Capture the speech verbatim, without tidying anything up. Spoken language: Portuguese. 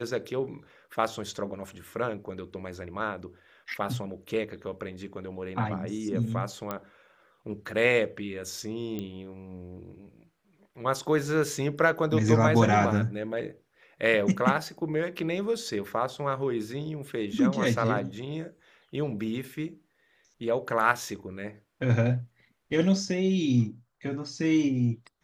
aqui eu faço um estrogonofe de frango quando eu tô mais animado, faço uma moqueca que eu aprendi quando eu morei na Ai, Bahia, sim. faço uma, um crepe, assim, um, umas coisas assim para quando mais eu tô elaborada. mais animado, né? Mas, é, o clássico meu é que nem você, eu faço um arrozinho, um feijão, uma saladinha e um bife, e é o clássico, né? Uhum. Eu não sei, eu não sei